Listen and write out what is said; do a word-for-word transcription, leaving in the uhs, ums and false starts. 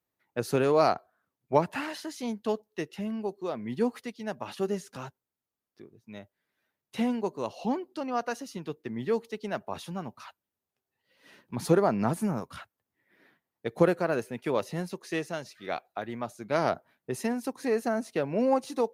それは、私たちにとって天国は魅力的な場所ですかということですね。天国は本当に私たちにとって魅力的な場所なのか、まあ、それはなぜなのか。これからですね、今日は宣告生産式がありますが、宣告生産式はもう一度